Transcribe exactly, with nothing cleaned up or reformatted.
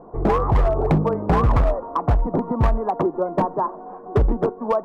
I got to big money like a Don Dada. Baby, don't do what